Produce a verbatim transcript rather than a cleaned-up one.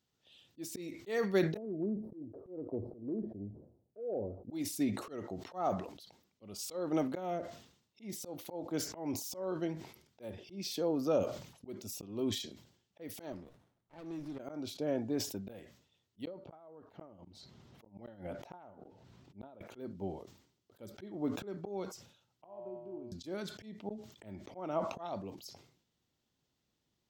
You see, every day we see critical solutions or we see critical problems. But a servant of God, he's so focused on serving that he shows up with the solution. Hey, family, I need you to understand this today. Your power comes from wearing a towel, not a clipboard. Because people with clipboards, all they do is judge people and point out problems.